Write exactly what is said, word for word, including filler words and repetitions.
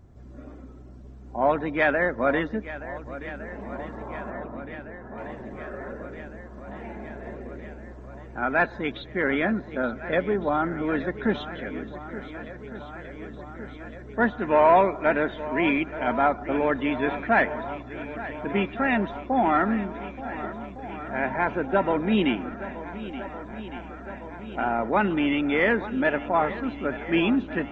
Altogether, what is it? Altogether, what is together? What is together? What is together? What is together? What is together? Now that's the experience of everyone who is a Christian. First of all, let us read about the Lord Jesus Christ. To be transformed uh, has a double meaning. Uh, one meaning is metamorphosis, which means to